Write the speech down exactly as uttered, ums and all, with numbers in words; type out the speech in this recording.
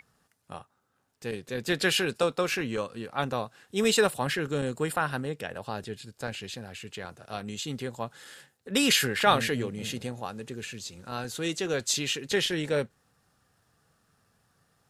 啊，对对，这这是都都是有有按照，因为现在皇室跟规范还没改的话，就是暂时现在是这样的啊，女性天皇，历史上是有女性天皇的这个事情啊，所以这个其实这是一个